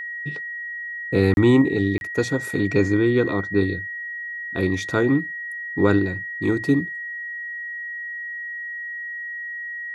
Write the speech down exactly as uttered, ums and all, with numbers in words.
آه، مين اللي اكتشف الجاذبية الأرضية؟ أينشتاين ولا نيوتن؟